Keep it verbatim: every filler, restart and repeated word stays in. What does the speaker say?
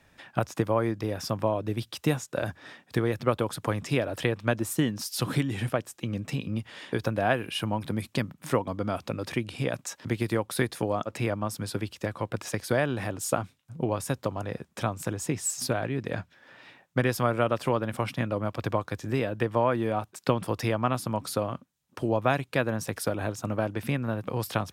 Att det var ju det som var det viktigaste. Det var jättebra att du också poängterade att rent medicinskt så skiljer det faktiskt ingenting. Utan det är så mångt och mycket en fråga om bemötande och trygghet. Vilket ju också är två teman som är så viktiga kopplat till sexuell hälsa. Oavsett om man är trans eller cis så är det ju det. Men det som var röda tråden i forskningen då, om jag får tillbaka till det. Det var ju att de två temana som också påverkade den sexuella hälsan och välbefinnandet hos transpersoner